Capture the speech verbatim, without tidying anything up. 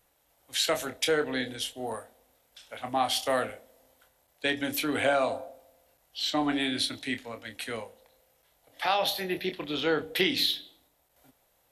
who've suffered terribly in this war that Hamas started. They've been through hell. So many innocent people have been killed. The Palestinian people deserve peace.